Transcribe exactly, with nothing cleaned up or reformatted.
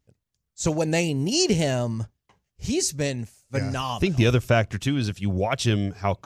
So when they need him, he's been phenomenal. Yeah. I think the other factor, too, is if you watch him, how